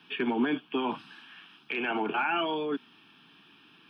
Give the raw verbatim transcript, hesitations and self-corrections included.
ese momento enamorado.